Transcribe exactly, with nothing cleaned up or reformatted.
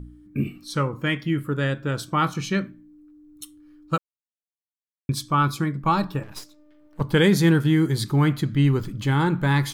So thank you for that uh, sponsorship. Sponsoring the podcast. Well, today's interview is going to be with John Baxter.